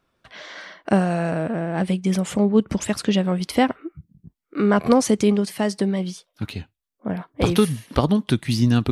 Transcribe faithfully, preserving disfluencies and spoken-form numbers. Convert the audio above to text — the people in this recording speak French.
euh, avec des enfants ou autres pour faire ce que j'avais envie de faire. Maintenant, c'était une autre phase de ma vie. Ok. Voilà. Pardon, et... pardon de te cuisiner un peu